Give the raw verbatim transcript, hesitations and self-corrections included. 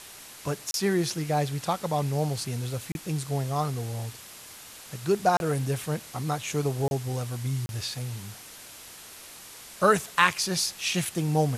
But seriously, guys, we talk about normalcy, and there's a few things going on in the world. Like good, bad, or indifferent, I'm not sure the world will ever be the same. Earth axis shifting moment.